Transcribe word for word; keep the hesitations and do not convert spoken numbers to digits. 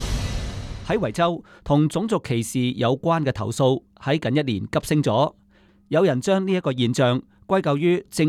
喺維州，同種族歧視有關嘅投訴喺近一年急升咗，有人將呢一個現象歸咎於政